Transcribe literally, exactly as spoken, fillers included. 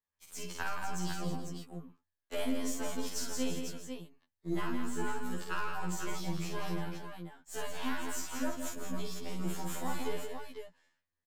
Sie traten sich um sich um, denn er ist doch nicht zu sehen. Langsam wird Aarons Lächeln kleiner, sein Herz klopft nun nicht mehr nur vor Freude,